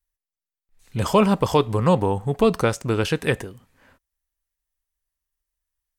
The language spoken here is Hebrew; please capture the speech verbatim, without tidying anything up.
לכל הפחות בונובו הוא פודקאסט ברשת אתר.